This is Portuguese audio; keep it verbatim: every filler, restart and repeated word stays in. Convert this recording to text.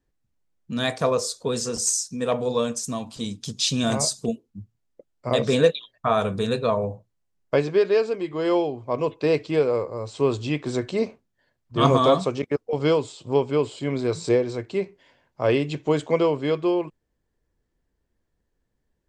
Não é aquelas coisas mirabolantes, não, que, que tinha Ah, antes. Pô. É ah, bem sim. legal, cara, bem legal. Mas beleza, amigo. Eu anotei aqui a- as suas dicas aqui. Dei anotado Aham. sua dica. Eu vou ver os, vou ver os filmes e as séries aqui. Aí depois, quando eu ver, eu dou